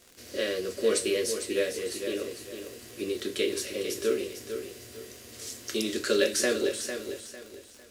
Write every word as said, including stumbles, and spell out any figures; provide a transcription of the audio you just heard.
And of course the answer to that is, you know, you need to get your history. You need to collect samples.